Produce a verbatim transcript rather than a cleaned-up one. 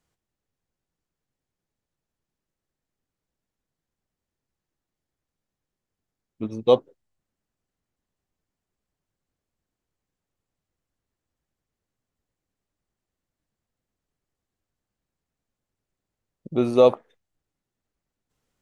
بالظبط. بالظبط.